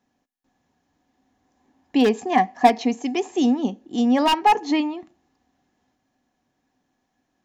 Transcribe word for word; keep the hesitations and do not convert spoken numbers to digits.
песня хочу себе синий и не lamborghini